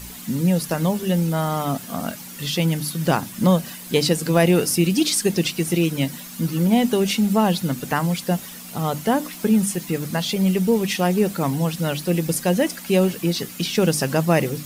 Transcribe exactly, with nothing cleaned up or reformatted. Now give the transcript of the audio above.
не установлено решением суда. Но я сейчас говорю с юридической точки зрения, но для меня это очень важно, потому что так, в принципе, в отношении любого человека можно что-либо сказать, как я уже я еще раз оговариваю,